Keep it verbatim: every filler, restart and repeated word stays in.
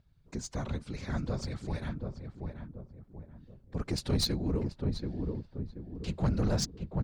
que está reflejando hacia afuera, porque estoy seguro, estoy seguro, estoy seguro que cuando las que cuando